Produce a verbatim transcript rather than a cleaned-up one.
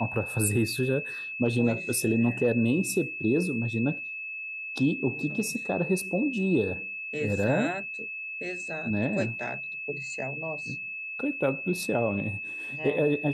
Para fazer isso já, imagina, se Pois ele não quer é, nem ser preso, imagina que o que que esse cara respondia. Era, exato, exato. né? Coitado do policial, nossa. Coitado do policial, né? É, É, é,